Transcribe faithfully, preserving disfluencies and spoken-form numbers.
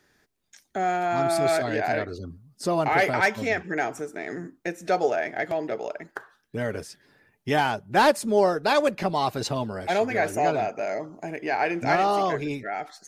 Uh, I'm so sorry yeah, I forgot his name. So unprofessional. I, I can't pronounce his name. It's double A. I call him double A. There it is. Yeah, that's more. That would come off as Homer. I don't think I saw gotta, that though. I, yeah, I didn't. No, I didn't see he, draft.